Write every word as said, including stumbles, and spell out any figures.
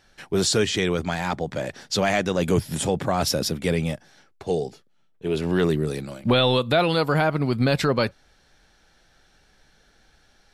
was associated with my Apple Pay. So I had to like go through this whole process of getting it pulled. It was really, really annoying. Well, that'll never happen with Metro by